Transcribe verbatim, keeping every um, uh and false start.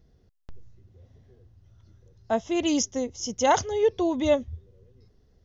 аферисты в сетях на ютубе